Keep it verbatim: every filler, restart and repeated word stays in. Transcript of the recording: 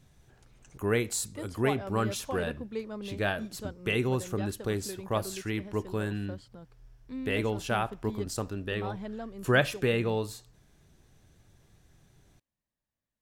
Great, a great jeg, brunch spread. She got some bagels from this place across the street, Brooklyn mm, Bagel Shop, fordi Brooklyn something bagel. Fresh bagels.